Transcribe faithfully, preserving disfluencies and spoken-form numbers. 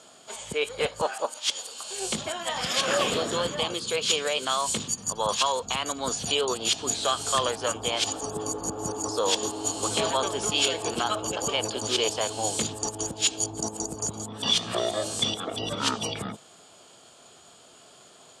We're doing a demonstration right now about how animals feel when you put shock collars on them. So, what you're about to see is not attempt to do this at home.